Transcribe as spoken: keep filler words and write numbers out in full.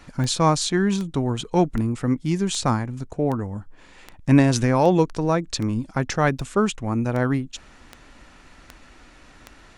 I saw a series of doors opening from either side of the corridor, and as they all looked alike to me, I tried the first one that I reached.